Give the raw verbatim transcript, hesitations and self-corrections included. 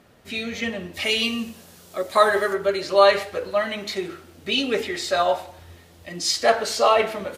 Confusion and pain are part of everybody's life, but learning to be with yourself and step aside from it